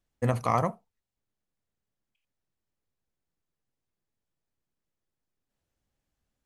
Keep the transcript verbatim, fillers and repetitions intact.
هنا في قاهرة.